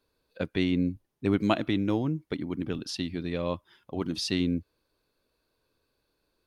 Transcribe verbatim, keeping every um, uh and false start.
have been, they would might have been known, but you wouldn't be able to see who they are. I wouldn't have seen